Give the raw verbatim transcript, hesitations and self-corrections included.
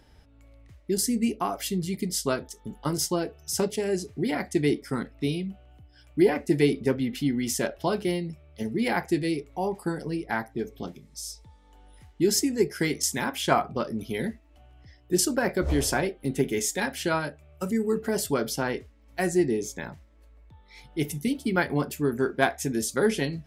You'll see the options you can select and unselect, such as Reactivate Current Theme, Reactivate W P Reset Plugin, and Reactivate all currently active plugins. You'll see the Create Snapshot button here. This will back up your site and take a snapshot of your WordPress website as it is now. If you think you might want to revert back to this version,